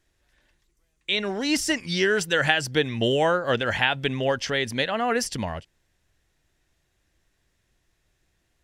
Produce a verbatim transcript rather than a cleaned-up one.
In recent years, there has been more, or there have been more trades made. Oh, no, it is tomorrow.